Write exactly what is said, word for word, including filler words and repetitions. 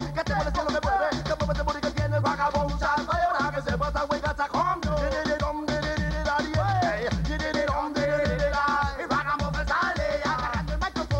que te moleste lo que mueve, que mueve ese booty que tiene el vagabundo. Salta y ahora que se pasa, we got to come down. Diddy-dum, diddy-diddy-da-dee, diddy-dum, diddy-diddy-da. El vagabundo sale, agarrando el micrófono.